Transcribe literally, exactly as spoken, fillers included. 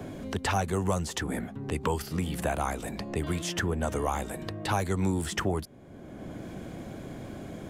The tiger runs to him. They both leave that island. They reach to another island. Tiger moves towards...